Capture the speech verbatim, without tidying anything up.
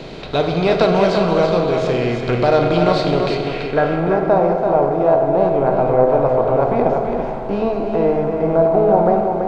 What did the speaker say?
La viñeta no es un lugar donde se preparan vinos, sino que la viñeta es la orilla negra alrededor de las fotografías. Y eh, en algún momento